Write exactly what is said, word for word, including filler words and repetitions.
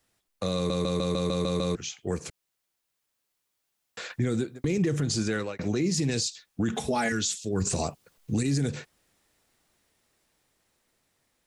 of or th- you know, the, the main difference is there, like laziness requires forethought. Laziness